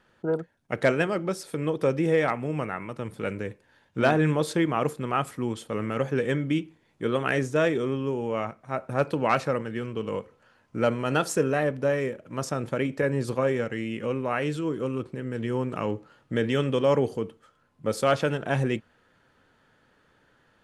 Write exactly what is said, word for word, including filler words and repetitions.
غير. اكلمك بس في النقطه دي، هي عموما عامه في الانديه، مم. الاهلي المصري معروف انه معاه فلوس، فلما يروح لانبي يقول لهم عايز ده، يقولوا له ه- هاتوا ب عشرة مليون دولار. لما نفس اللاعب ده ي- مثلا فريق تاني صغير يقول له عايزه، يقول له اتنين مليون او مليون دولار وخده. بس هو عشان الاهلي